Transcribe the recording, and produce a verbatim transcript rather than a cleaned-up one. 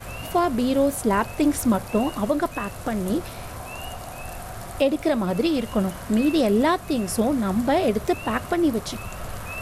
Sofa பீரோ slab things மட்டும் அவங்க back பண்ணி எடுக்கிற மாதிரி இருக்கணும். மீதி எல்லா திங்ஸும் நம்ம எடுத்து பேக் பண்ணி வச்சு